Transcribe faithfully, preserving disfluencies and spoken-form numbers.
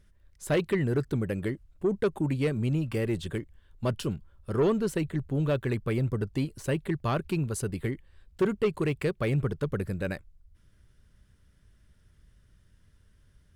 Cycle நிறுத்துமிடங்கள், பூட்டக்கூடிய mini கேரேஜ்கள் மற்றும் ரோந்து cycle பூங்காக்களைப் பயன்படுத்தி சைக்கிள் பார்க்கிங் வசதிகள் திருட்டைக் குறைக்க பயன்படுத்தப்படுகின்றன.